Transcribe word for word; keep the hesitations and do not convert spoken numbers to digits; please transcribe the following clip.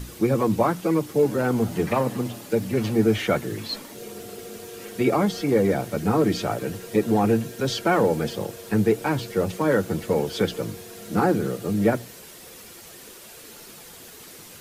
we have embarked on a program of development that gives me the shudders. The R C A F had now decided it wanted the Sparrow missile and the Astra fire control system. Neither of them yet